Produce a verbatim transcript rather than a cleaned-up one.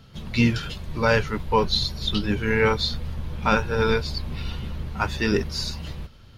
give live reports to the various highest affiliates.